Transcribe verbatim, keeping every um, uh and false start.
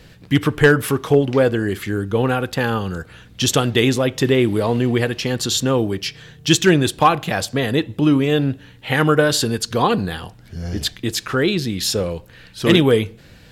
Be prepared for cold weather if you're going out of town, or just on days like today. We all knew we had a chance of snow, which just during this podcast, man, it blew in, hammered us, and it's gone now. Okay. It's it's crazy. So, so anyway,